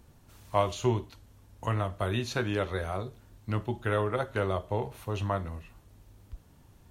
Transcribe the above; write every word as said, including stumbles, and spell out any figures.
Al sud, on el perill seria real, no puc creure que la por fos menor.